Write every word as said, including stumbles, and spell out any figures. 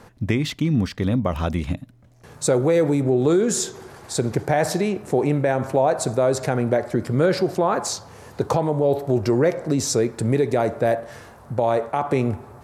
देश की मुश्किलें बढ़ा दी हैं। So where we will lose some capacity for inbound flights of those coming back through commercial flights, the Commonwealth will directly seek to mitigate that by upping